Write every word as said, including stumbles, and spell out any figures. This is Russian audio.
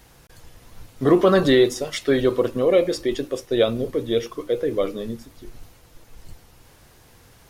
Группа надеется, что ее партнеры обеспечат постоянную поддержку этой важной инициативы.